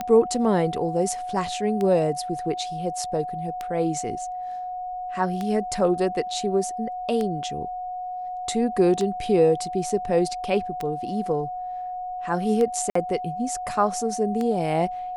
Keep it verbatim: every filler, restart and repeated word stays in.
brought to mind all those flattering words with which he had spoken her praises, how he had told her that she was an angel, too good and pure to be supposed capable of evil, how he had said that in his castles in the air